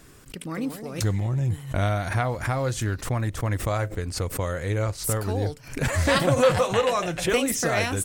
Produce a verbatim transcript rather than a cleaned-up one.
Good morning, Good morning. Floyd. Good morning. Uh, how how has your twenty twenty-five been so far? Ada, I'll start it's with cold. you. a, little, a little on the chilly Thanks side.